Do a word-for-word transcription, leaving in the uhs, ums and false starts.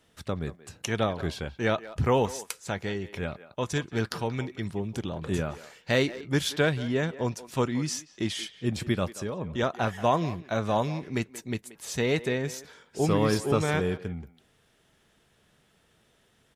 damit genau. küssen. Ja, Prost, sage ich. Ja. Oder willkommen im Wunderland. Ja. Hey, wir stehen hier und vor uns ist... Inspiration. Ja, ein Wang, ein Wang mit, mit C Ds um so uns ist das um. Leben.